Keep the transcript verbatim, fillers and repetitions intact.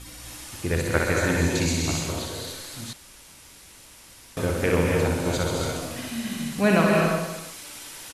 Y desgracias de muchísimas cosas. Pero muchas cosas. Bueno.